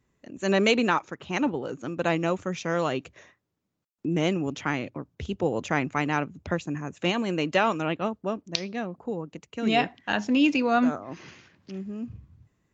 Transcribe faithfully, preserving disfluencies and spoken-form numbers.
And maybe not for cannibalism, but I know for sure, like, men will try, or people will try and find out if the person has family, and they don't. They're like, oh, well, there you go. Cool. I'll get to kill you. Yeah, that's an easy one. So, mm-hmm.